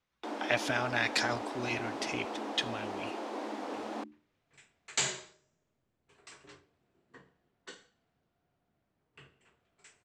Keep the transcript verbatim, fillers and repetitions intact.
I found a calculator taped to my Wii.